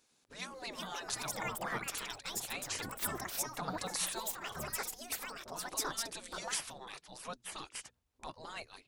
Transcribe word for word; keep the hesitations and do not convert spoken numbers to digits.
The only monster world content is ancient gold, gold and silver. When the lines of useful metals were touched, but lightly.